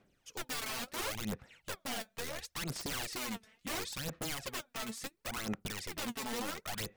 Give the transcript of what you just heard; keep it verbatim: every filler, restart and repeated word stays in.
operaatioihin ja päättäjäistanssiaisiin, joissa he pääsevät tanssittamaan presidentin loikade